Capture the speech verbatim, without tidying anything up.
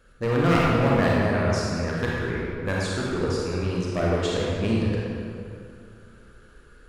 They were not more magnanimous in their victory than scrupulous in the means by which they gained it.